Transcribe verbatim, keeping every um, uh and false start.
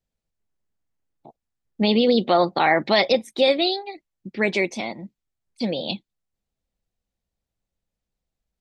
Maybe we both are, but it's giving Bridgerton to me.